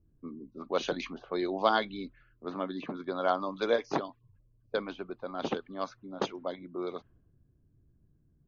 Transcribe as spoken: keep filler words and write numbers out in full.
zgłaszaliśmy swoje uwagi, rozmawialiśmy z generalną dyrekcją. Chcemy, żeby te nasze wnioski, nasze uwagi były roz...